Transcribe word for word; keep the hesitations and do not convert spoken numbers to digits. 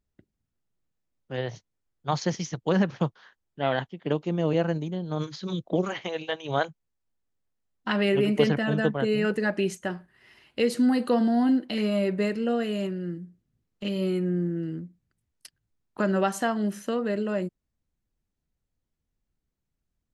Pues no sé si se puede, pero la verdad es que creo que me voy a rendir. No, no se me ocurre el animal. A ver, voy Creo a que puede ser intentar punto para darte ti. otra pista. Es muy común eh, verlo en, en- cuando vas a un zoo, verlo en...